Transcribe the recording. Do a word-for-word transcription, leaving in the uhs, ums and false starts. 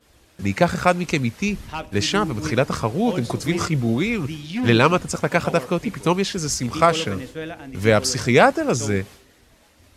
אני אקח אחד מכם איתי לשם, ובתחילת החרות הם כותבים חיבורים ללמה אתה צריך לקחת דווקא אותי, פתאום יש איזו שמחה שם. והפסיכיאטר הזה